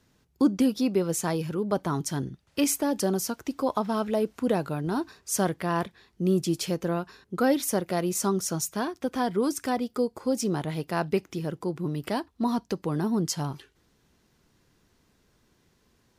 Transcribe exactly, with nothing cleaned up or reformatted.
उद्योगी व्यवसायीहरू बताउँछन्। यस्ता जनशक्तिको अभावलाई पूरा गर्न सरकार, निजी क्षेत्र, गैर सरकारी संघ संस्था तथा रोजगारीको खोजीमा रहेका व्यक्तिहरूको भूमिका महत्वपूर्ण हुन्छ।